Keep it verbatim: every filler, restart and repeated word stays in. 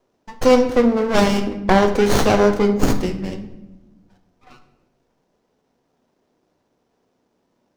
Came from the rain, all dishevelled and steaming.